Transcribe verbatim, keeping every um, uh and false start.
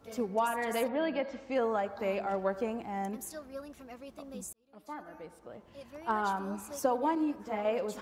to water. They really get to feel like they are working and I'm still reeling from everything they say to a farmer, basically. Um, so one day it was